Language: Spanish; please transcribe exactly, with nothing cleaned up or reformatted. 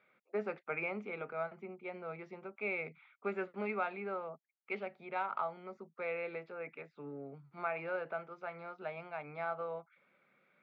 de su experiencia y lo que van sintiendo. Yo siento que, pues, es muy válido que Shakira aún no supere el hecho de que su marido de tantos años la haya engañado,